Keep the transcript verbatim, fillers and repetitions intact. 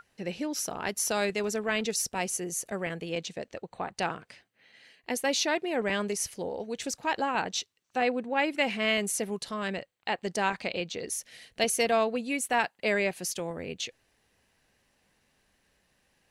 to the hillside, so there was a range of spaces around the edge of it that were quite dark. As they showed me around this floor, which was quite large, they would wave their hands several times at, at the darker edges. They said, oh, we use that area for storage.